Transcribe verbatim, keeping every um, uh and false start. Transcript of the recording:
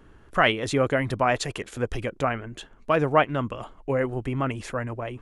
Pray, as you are going to buy a ticket for the Piggot Diamond, buy the right number, or it will be money thrown away.